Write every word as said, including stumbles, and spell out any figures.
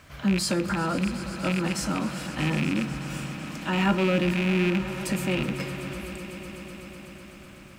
I'm so proud of myself, and I have a lot of you to thank.